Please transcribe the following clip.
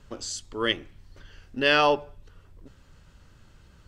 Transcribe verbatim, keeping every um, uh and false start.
spring. Now,